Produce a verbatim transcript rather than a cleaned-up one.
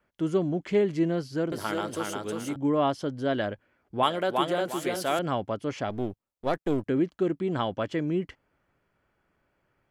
तुजो मुखेल जिनस जर घाणाचो सुगंधी गुळो आसत जाल्यार, वांगडा तुज्यान फेंसाळ न्हावपाचो शाबू, वा टवटवीत करपी न्हावपाचें मीठ.